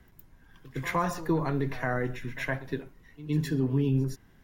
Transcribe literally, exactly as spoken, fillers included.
The tricycle undercarriage retracted into the wings